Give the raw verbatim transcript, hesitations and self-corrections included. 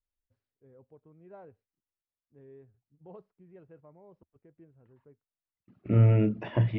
eh, oportunidades. Eh, ¿vos quisieras ser famoso? ¿Qué piensas al respecto? Mm,